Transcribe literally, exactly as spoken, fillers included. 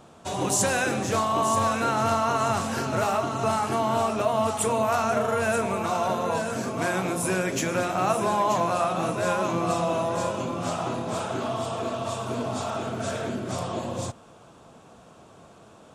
حسین جانا ربنا لا تحرمنا من ذکر ابا عبدالله.